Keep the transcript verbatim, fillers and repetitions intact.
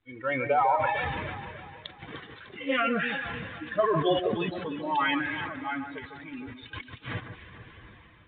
You can drain it out. And cover both at least with line, nine sixteenths.